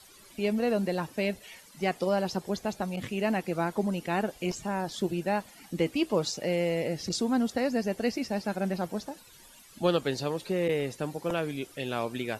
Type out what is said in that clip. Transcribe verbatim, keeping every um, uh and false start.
donde la Fed, ya todas las apuestas también giran a que va a comunicar esa subida de tipos. Eh, ¿Se suman ustedes desde Tresis a esas grandes apuestas? Bueno, pensamos que está un poco en la, en la obligación